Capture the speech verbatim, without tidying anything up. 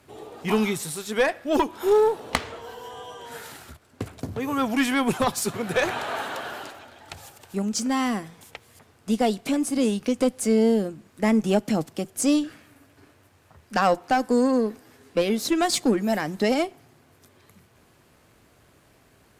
이런 게 있었어 집에? 오, 오. 아, 이걸 왜 우리 집에 몰아왔어 근데? 용진아, 네가 이 편지를 읽을 때쯤 난 네 옆에 없겠지? 나 없다고 매일 술 마시고 울면 안 돼?